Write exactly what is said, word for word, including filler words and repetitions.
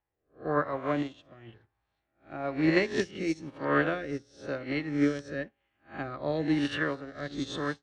or a one inch binder. Uh, we make this case in Florida. It's uh, made in the U S A. Uh, all the materials are actually sourced